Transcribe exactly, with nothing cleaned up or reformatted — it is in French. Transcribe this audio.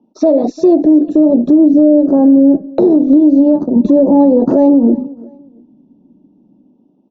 C'est la sépulture d'Ouzerhamon, vizir durant les règnes